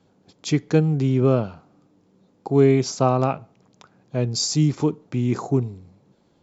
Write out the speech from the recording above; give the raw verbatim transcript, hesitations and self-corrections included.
Chicken Liver Kueh Salat and Seafood Bee Hoon